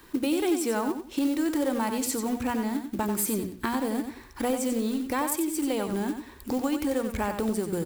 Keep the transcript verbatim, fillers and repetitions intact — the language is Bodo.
बे रायजोआव हिन्दू धोरोमारि सुबुंफ्रानो बांसिन आरो रायजोनि गासै जिल्लायावनो गुबै धोरोमफ्रा दंजोबो।